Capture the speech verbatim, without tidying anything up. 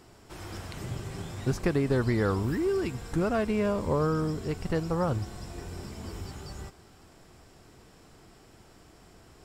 This could either be a really good idea or it could end the run.